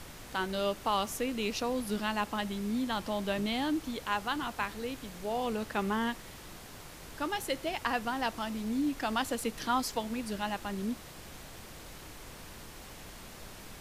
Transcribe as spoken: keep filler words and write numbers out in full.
t'en as passé des choses durant la pandémie dans ton domaine, puis avant d'en parler, puis de voir là, comment, comment c'était avant la pandémie, comment ça s'est transformé durant la pandémie?